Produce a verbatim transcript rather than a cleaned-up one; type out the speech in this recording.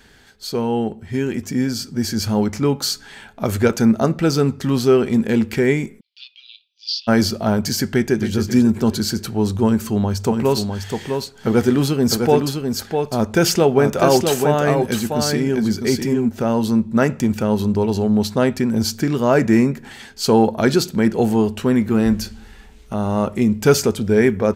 So here it is. This is how it looks. I've got an unpleasant loser in L K. As I anticipated, I just didn't notice it was going through my stop loss. My stop loss. I've got a loser in spot. Loser in spot. Uh, Tesla went uh, Tesla out went fine, out as you fine, can see here, with eighteen thousand, nineteen thousand dollars, almost nineteen, and still riding. So I just made over twenty grand uh, in Tesla today, but